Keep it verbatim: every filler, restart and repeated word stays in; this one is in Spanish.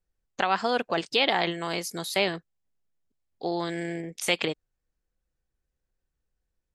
trabajador cualquiera, él no es, no sé, un secretario